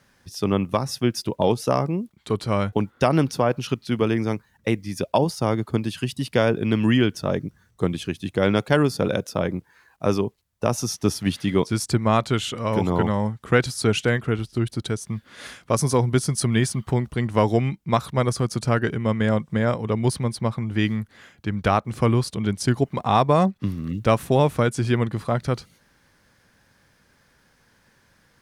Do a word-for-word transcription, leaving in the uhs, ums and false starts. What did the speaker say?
sondern was willst du aussagen? Total. Und dann im zweiten Schritt zu überlegen, sagen, ey, diese Aussage könnte ich richtig geil in einem Reel zeigen, könnte ich richtig geil in einer Carousel-Ad zeigen. Also das ist das Wichtige. Systematisch auch, genau. genau. Creatives zu erstellen, Creatives durchzutesten. Was uns auch ein bisschen zum nächsten Punkt bringt, warum macht man das heutzutage immer mehr und mehr oder muss man es machen wegen dem Datenverlust und den Zielgruppen. Aber mhm. davor, falls sich jemand gefragt hat,